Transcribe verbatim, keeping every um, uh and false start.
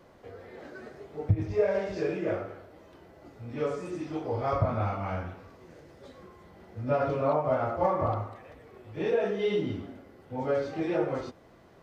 Kupitia hii sheria ndio sisi tuko hapa na amani, na tunaomba ya kwamba vile nyinyi mmeshikilia